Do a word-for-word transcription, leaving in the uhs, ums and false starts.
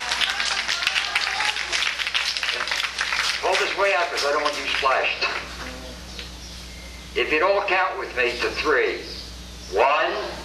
Pull this way out because I don't want you splashed. If you'd all count with me to three. One.